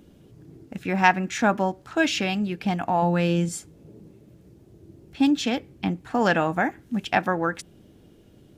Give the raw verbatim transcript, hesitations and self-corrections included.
If you're having trouble pushing, you can always pinch it and pull it over, whichever works.